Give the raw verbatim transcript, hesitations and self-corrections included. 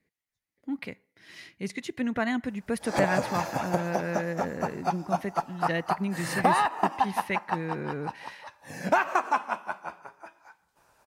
OK. Est-ce que tu peux nous parler un peu du post-opératoire? Heu, donc en fait, la technique de cystoscopie fait que